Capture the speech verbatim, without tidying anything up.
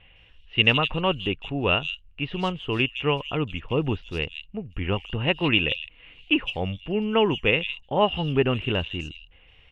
চিনেমাখনত দেখুওৱা কিছুমান চৰিত্ৰ আৰু বিষয়বস্তুৱে মোক বিৰক্তহে কৰিলে। ই সম্পূৰ্ণৰূপে অসংবেদনশীল আছিল।